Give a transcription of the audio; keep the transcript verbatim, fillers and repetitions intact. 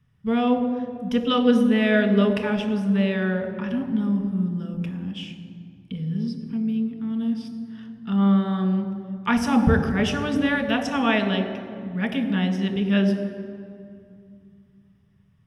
Bro, Diplo was there, Locash was there. I don't know who Locash is, if I'm being honest. Um, I saw Bert Kreischer was there. That's how I like recognized it because